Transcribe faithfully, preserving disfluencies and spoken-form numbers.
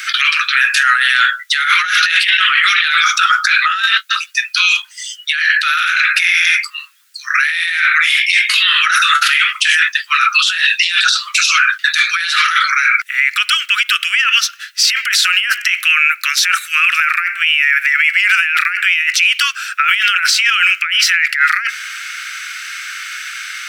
tú la oportunidad de entrenar. Ya ahora estoy aquí en Nueva York, ya la cosa está más calmada, intento ir al parque, como correr, abrir, como ahora donde hay mucha gente, por las doce del día que hace mucho sol, entonces voy a salir a correr. Eh, contame un poquito tu vida, vos siempre soñaste con, con ser jugador de rugby, de, de vivir del rugby de chiquito, habiendo nacido en un país en el que el rugby